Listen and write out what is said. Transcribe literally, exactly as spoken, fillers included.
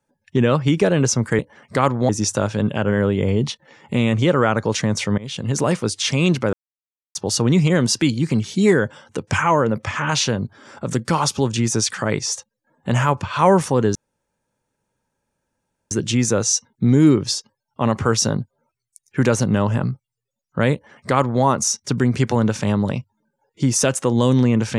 You know, he got into some crazy, God wanted crazy stuff in, at an early age, and he had a radical transformation. His life was changed by the gospel. So when you hear him speak, you can hear the power and the passion of the gospel of Jesus Christ and how powerful it is that Jesus moves on a person who doesn't know him, right? God wants to bring people into family. He sets the lonely into family.